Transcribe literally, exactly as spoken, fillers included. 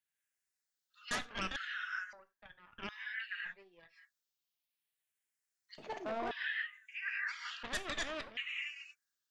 العادية.